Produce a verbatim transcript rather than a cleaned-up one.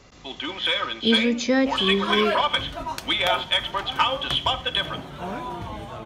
Изучать язык.